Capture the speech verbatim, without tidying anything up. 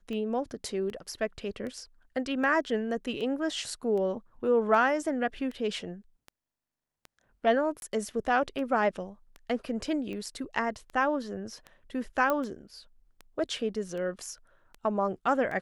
the multitude of spectators, and imagine that the English school will rise in reputation. Reynolds is without a rival, and continues to add thousands to thousands, which he deserves, among other